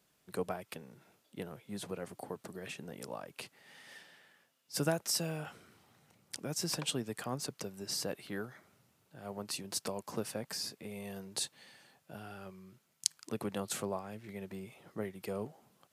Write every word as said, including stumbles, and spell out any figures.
go back and, you know, use whatever chord progression that you like. So that's uh, that's essentially the concept of this set here. Uh, once you install CliffX and um, Liquid Notes for Live, you're going to be ready to go.